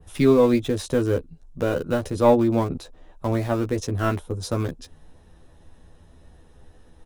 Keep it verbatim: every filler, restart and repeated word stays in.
Fuel only just does it, but that is all we want, and we have a bit in hand for the summit.